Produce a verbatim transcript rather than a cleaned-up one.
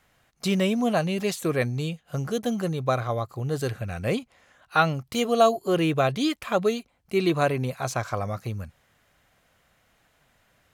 दिनै मोनानि रेस्टुरेन्टनि होंगो-दोंगोनि बारहावाखौ नोजोर होनानै, आं टेबोलाव ओरैबादि थाबै देलिभारिनि आसा खालामाखैमोन!